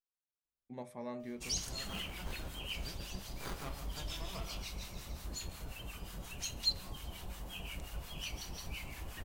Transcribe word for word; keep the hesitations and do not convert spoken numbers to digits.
buna falan diyordum.